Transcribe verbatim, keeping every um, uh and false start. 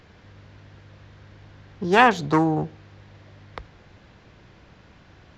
я жду